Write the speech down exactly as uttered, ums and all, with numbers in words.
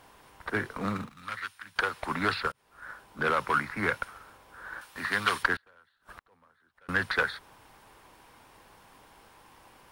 una réplica curiosa de la policía, diciendo que esas tomas están hechas